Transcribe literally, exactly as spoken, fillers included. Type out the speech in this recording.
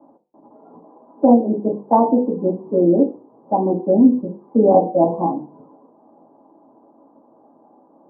So we just started to get serious. Some of them just threw out their hands.